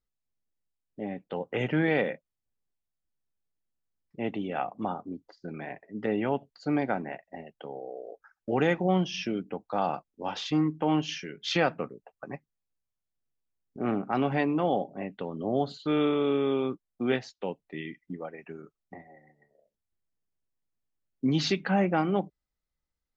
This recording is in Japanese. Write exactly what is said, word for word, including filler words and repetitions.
えっと、エルエー エリア、まあ、三つ目。で、四つ目がね、えっと、オレゴン州とか、ワシントン州、シアトルとかね。うん、あの辺の、えっと、ノースウエストって言われる、えー、西海岸の